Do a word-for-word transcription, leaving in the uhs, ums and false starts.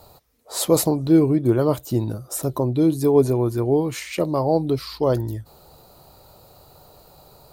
soixante-deux rue de Lamartine, cinquante-deux, zéro zéro zéro, Chamarandes-Choignes